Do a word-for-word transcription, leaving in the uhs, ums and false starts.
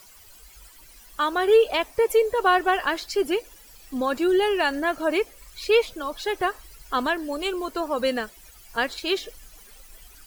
আমার এই একটা চিন্তা বারবার আসছে যে মডিউলার রান্নাঘরের শেষ নকশাটা আমার মনের মতো হবে না, আর শেষ